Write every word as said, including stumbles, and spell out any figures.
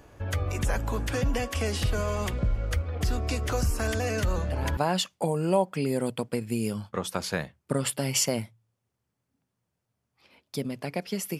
Nitakupenda kesho tukikosa leo. Τραβάς ολόκληρο το πεδίο προς τα σε. Προς τα εσέ. Και μετά κάποια στιγμή